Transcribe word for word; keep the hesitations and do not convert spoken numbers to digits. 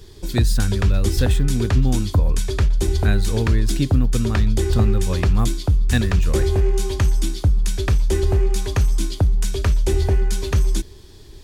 This is Samuel L. Session with Mournfall. As always, keep an open mind, turn the volume up, and enjoy.